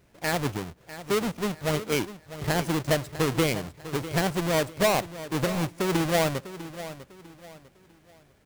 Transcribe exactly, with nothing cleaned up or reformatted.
averaging thirty-three point eight passing attempts per game. His passing yards prop is only thirty-one